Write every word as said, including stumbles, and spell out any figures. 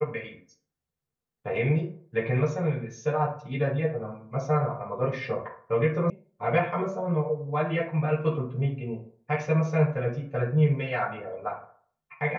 بعيد، فاهمني؟ لكن مثلا السلعه الثقيله ديت انا مثلا على مدار الشهر لو جبت مثلا هبيعها مثلا وليكن ب ألف وتلتمية جنيه، هكسب مثلا تلاتين تلاتين بالمية عليها ولا حاجه